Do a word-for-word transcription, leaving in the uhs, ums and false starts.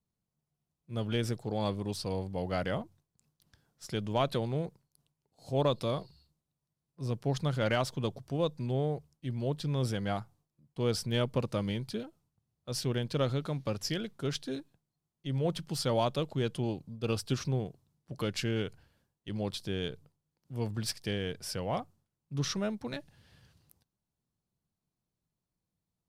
навлезе коронавируса в България. Следователно, хората започнаха рязко да купуват, но имоти на земя. Т.е. не апартаменти, а се ориентираха към парцели, къщи, имоти по селата, което драстично покачи имотите в близките села, до Шумен поне.